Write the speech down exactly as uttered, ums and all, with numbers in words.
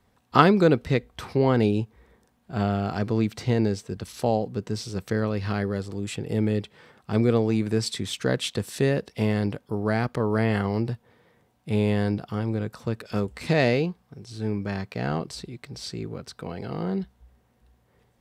I'm going to pick twenty. Uh, I believe ten is the default, but this is a fairly high resolution image. I'm going to leave this to stretch to fit and wrap around, and I'm going to click OK. Let's zoom back out so you can see what's going on.